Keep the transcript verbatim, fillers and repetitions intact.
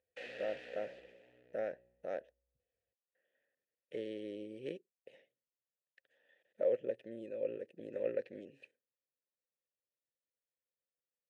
تعال تعال تعال تعال. ايه، اقول لك مين اقول لك مين اقول لك مين